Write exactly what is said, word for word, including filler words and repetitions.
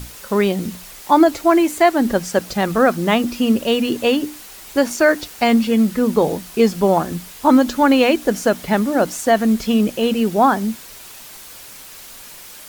Korean. On the twenty-seventh of September of nineteen eighty-eight, the search engine Google is born. On the twenty-eighth of September of seventeen eighty-one,